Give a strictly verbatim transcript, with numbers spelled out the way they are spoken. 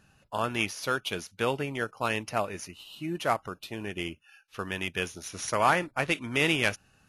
on these searches, building your clientele is a huge opportunity for many businesses. So I, I think many